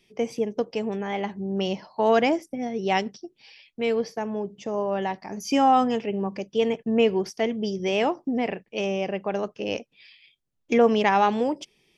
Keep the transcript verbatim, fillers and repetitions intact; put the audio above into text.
Te siento que es una de las mejores de Daddy Yankee. Me gusta mucho la canción, el ritmo que tiene. Me gusta el video. Me, re- eh, recuerdo que lo miraba mucho.